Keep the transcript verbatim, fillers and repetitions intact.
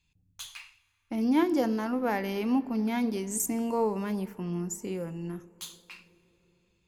Ennyanja Nnalubaale y'emu ku nnyanja ezisinga obumanyifu mu nsi yonna.